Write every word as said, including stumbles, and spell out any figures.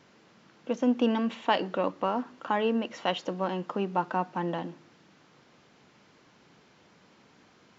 Chrysanthemum Fried Grouper Curry Mixed Vegetable and Kuih Bakar Pandan